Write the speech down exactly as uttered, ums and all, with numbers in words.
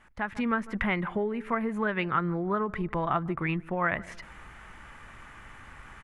Tufty must depend wholly for his living on the little people of the Green Forest.